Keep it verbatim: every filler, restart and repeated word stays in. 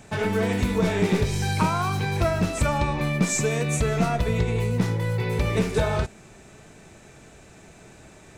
C'est la vie.